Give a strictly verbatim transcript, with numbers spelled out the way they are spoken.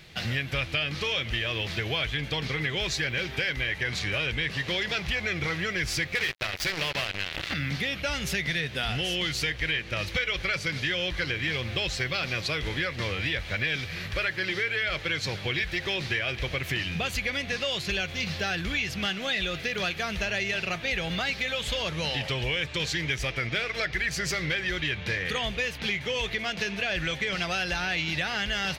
Mientras tanto, enviados de Washington renegocian el T M E C en Ciudad de México y mantienen reuniones secretas en La Habana. ¿Qué tan secretas? Muy secretas, pero trascendió que le dieron dos semanas al gobierno de Díaz-Canel para que libere a presos políticos de alto perfil. Básicamente dos, el artista Luis Manuel Otero Alcántara y el rapero Michael Osorbo. Y todo esto sin desatender la crisis en Medio Oriente. Trump explicó que mantendrá el bloqueo naval a Irán hasta